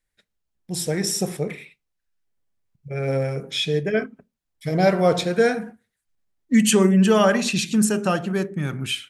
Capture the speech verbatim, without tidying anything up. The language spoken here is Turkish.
Bu sayı sıfır. Ee, şeyde Fenerbahçe'de üç oyuncu hariç hiç kimse takip etmiyormuş.